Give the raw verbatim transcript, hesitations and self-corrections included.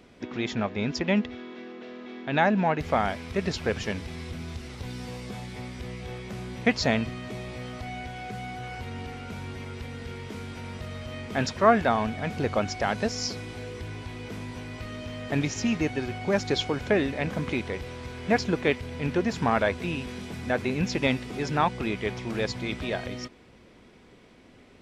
the creation of the incident, and I'll modify the description. Hit send and scroll down and click on status, and we see that the request is fulfilled and completed. Let's look at into the Smart I T that the incident is now created through REST A P Is.